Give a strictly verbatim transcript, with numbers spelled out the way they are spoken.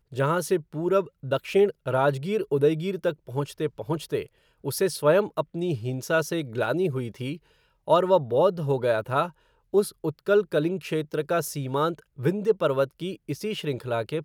जहाँ से पूरब, दक्षिण, राजगीर उदयगीर तक पहुँचते पहुँचते, उसे स्वयं अपनी हिंसा से ग्लानि हुई थी, और वह बौद्ध हो गया था, उस उत्कल कलिंग क्षेत्र का सीमांत, विंध्य पर्वत की इसी श्रृंखला के